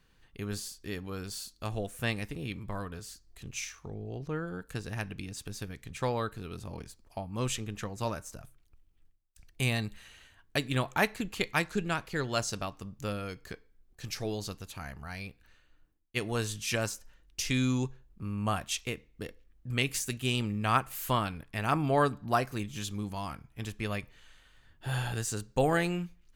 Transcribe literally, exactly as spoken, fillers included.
it was it was a whole thing. I think he even borrowed his controller because it had to be a specific controller because it was always all motion controls, all that stuff. And I, you know, I could ca- I could not care less about the the c- controls at the time, right? It was just too much. It, it makes the game not fun, and I'm more likely to just move on and just be like, this is boring.